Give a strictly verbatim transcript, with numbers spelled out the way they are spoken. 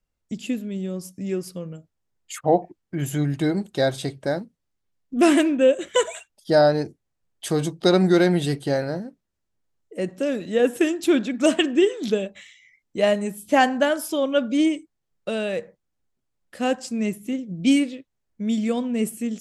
iki yüz milyon yıl sonra. Çok üzüldüm gerçekten. Ben de. Yani çocuklarım göremeyecek yani. E tabii ya, senin çocuklar değil de yani senden sonra bir e, kaç nesil? Bir milyon nesil